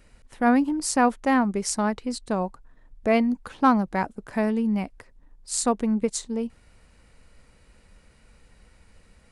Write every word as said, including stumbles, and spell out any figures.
Throwing himself down beside his dog, Ben clung about the curly neck, sobbing bitterly.